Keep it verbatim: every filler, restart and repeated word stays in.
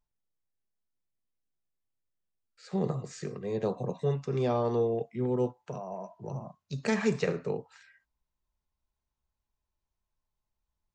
そうなんすよね。だからほんとにあの、ヨーロッパはいっかい入っちゃうと